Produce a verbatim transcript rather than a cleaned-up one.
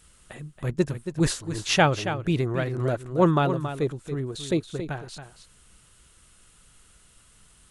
I did the whistling and shouting and beating right and left. One mile of the fatal three was safely passed.